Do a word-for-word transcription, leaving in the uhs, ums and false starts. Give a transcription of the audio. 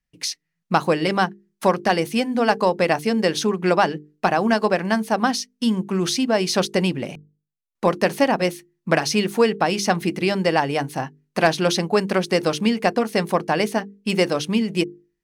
bajo el lema Fortaleciendo la cooperación del Sur global para una gobernanza más inclusiva y sostenible. Por tercera vez, Brasil fue el país anfitrión de la alianza, tras los encuentros de dos mil catorce en Fortaleza y de dos mil diez.